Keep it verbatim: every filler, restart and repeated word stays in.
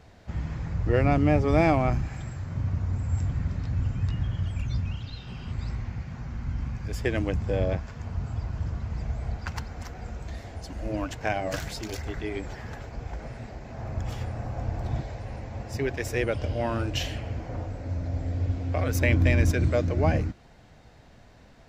Better not mess with that one. Just hit them with uh, some orange power, see what they do. See what they say about the orange. Probably the same thing they said about the white.